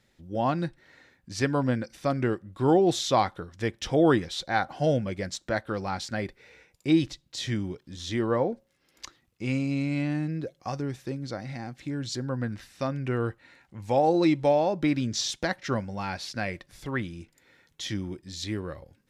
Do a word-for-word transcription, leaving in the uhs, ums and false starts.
one. Zimmerman Thunder girls soccer victorious at home against Becker last night, eight to zero. And other things I have here, Zimmerman Thunder volleyball beating Spectrum last night, three to zero.